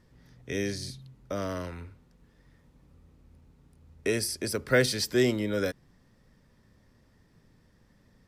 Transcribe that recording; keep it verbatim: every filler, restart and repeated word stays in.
is um, it's it's a precious thing, you know, that